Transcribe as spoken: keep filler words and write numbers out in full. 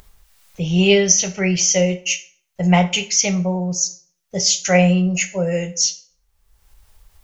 The years of research, the magic symbols, the strange words.